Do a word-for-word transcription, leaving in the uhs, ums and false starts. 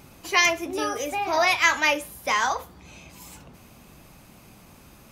trying to do no, is pull it out myself.